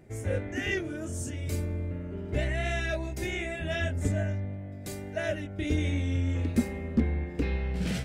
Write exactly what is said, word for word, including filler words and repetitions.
said they will see. There will be an answer. Let it be.